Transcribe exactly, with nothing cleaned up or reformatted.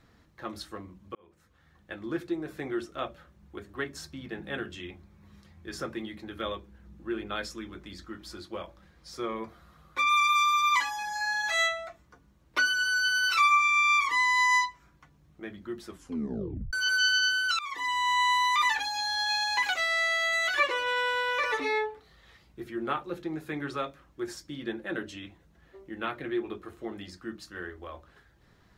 comes from both. And lifting the fingers up with great speed and energy is something you can develop really nicely with these groups as well. So maybe groups of four. If you're not lifting the fingers up with speed and energy, you're not going to be able to perform these groups very well.